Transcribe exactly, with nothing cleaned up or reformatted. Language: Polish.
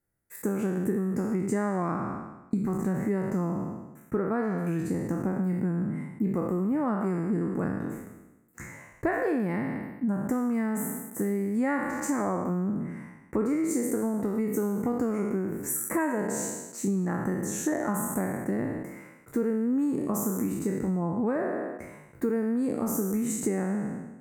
w to, że gdybym to wiedziała i potrafiła to wprowadzić w życie, to pewnie bym nie popełniła wielu, wielu błędów. Pewnie nie, natomiast ja chciałabym podzielić się z Tobą tą wiedzą po to, żeby wskazać Ci na te trzy aspekty, które mi osobiście pomogły, które mi osobiście